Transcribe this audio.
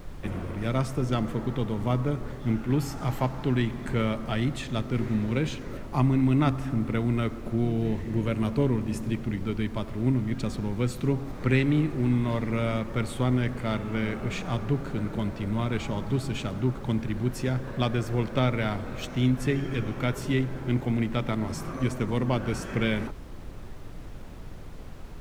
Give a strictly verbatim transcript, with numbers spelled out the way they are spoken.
Iar astăzi am făcut o dovadă în plus a faptului că aici, la Târgu Mureș, am înmânat împreună cu guvernatorul districtului doi doi patru unu, Mircea Solovăstru, premii unor persoane care își aduc în continuare și au adus și aduc contribuția la dezvoltarea științei, educației în comunitatea noastră. Este vorba despre